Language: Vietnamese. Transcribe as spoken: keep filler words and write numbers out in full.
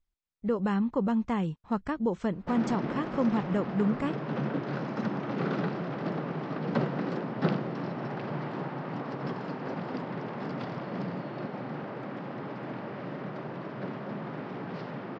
Độ bám của băng tải, hoặc các bộ phận quan trọng khác không hoạt động đúng cách.